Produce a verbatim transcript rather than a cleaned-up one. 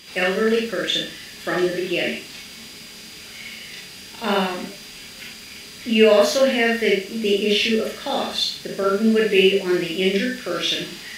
elderly person from the beginning. Um, you also have the, the issue of cost. The burden would be on the injured person